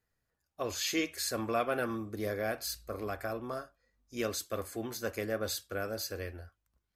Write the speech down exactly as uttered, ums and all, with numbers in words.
Els xics semblaven embriagats per la calma i els perfums d'aquella vesprada serena.